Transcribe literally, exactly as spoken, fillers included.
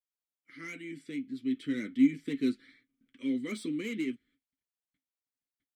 how do you think this may turn out? Do you think, because on WrestleMania,